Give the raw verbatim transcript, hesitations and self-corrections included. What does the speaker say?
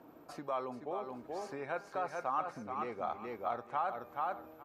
वालों को सेहत का साथ मिलेगा, अर्थात अर्थात